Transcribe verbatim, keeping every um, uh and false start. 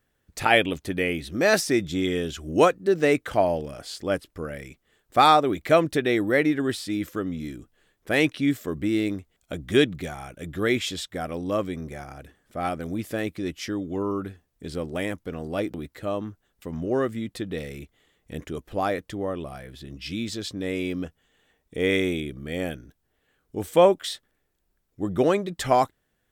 Title of today's message is, What Do They Call Us? Let's pray. Father, we come today ready to receive from you. Thank you for being a good God, a gracious God, a loving God. Father, and we thank you that your word is a lamp and a light. We come for more of you today and to apply it to our lives. In Jesus' name, amen. Well, folks, we're going to talk